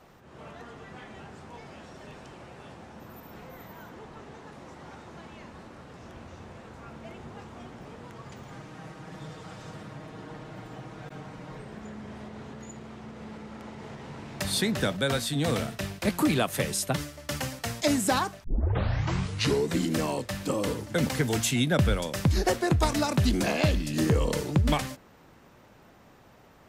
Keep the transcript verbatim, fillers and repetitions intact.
Senta, bella signora. È qui la festa? Esatto. Giovinotto. Eh, ma che vocina, però. È per parlarti meglio. Ma...